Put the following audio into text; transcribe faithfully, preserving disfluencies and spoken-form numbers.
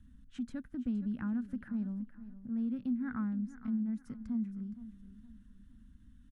She took the baby out of the cradle, laid it in her arms, and nursed it tenderly.